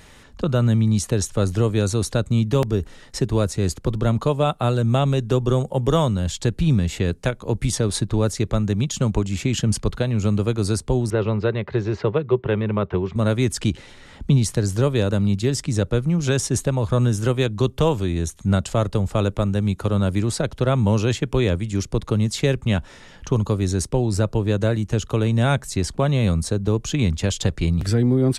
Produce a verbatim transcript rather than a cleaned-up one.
To dane Ministerstwa Zdrowia z ostatniej doby. Sytuacja jest podbramkowa, ale mamy dobrą obronę. Szczepimy się. Tak opisał sytuację pandemiczną po dzisiejszym spotkaniu Rządowego Zespołu Zarządzania Kryzysowego premier Mateusz Morawiecki. Minister zdrowia Adam Niedzielski zapewnił, że system ochrony zdrowia gotowy jest na czwartą falę pandemii koronawirusa, która może się pojawić już pod koniec sierpnia. Członkowie zespołu zapowiadali też kolejne akcje skłaniające do przyjęcia szczepień. Zajmując